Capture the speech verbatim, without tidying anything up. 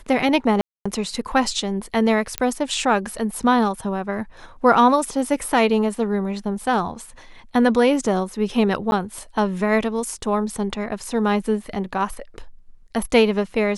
Their enigmatic answers to questions and their expressive shrugs and smiles, however, were almost as exciting as the rumors themselves, and the Blaisdells became at once a veritable storm center of surmises and gossip. A state of affairs